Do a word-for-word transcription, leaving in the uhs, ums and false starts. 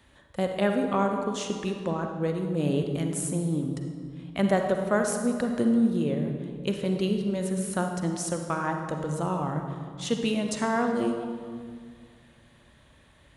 that every article should be bought ready-made and seamed, and that the first week of the new year, if indeed Missus Sutton survived the bazaar, should be entirely